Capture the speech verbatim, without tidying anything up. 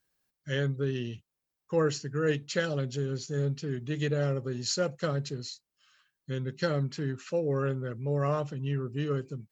And the, of course, the great challenge is then to dig it out of the subconscious and to come to fore. And the more often you review it, the